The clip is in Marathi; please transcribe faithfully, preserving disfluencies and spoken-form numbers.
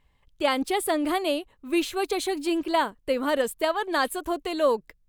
त्यांच्या संघाने विश्वचषक जिंकला तेव्हा रस्त्यावर नाचत होते लोक.